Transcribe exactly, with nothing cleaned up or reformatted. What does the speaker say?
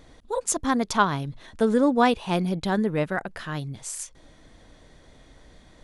Once upon a time, the little white hen had done the river a kindness.